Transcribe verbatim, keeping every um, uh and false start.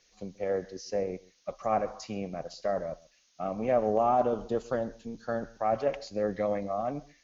compared to, say, a product team at a startup. Um, we have a lot of different concurrent projects that are going on.